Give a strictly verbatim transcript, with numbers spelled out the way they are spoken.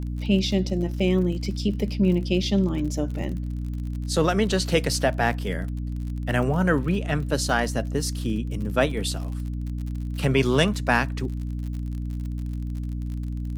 patient and the family to keep the communication lines open. So let me just take a step back here, and I want to re-emphasize that this key, invite yourself, can be linked back to